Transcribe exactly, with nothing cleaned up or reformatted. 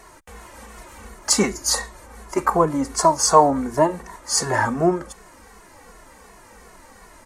D tidet, tikwal yettaḍsa umdan s lehmum.